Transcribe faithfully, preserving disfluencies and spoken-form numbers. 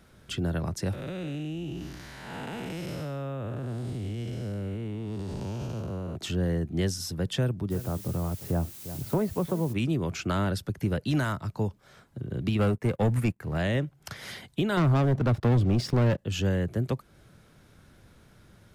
Činná relácia. Čiže dnes večer bude táto relácia svojím spôsobom výnimočná, respektíve iná, ako bývajú tie obvyklé. Iná hlavne teda v tom zmysle, že tento